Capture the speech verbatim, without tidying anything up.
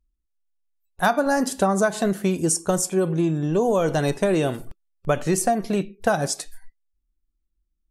Avalanche transaction fee is considerably lower than Ethereum, but recently touched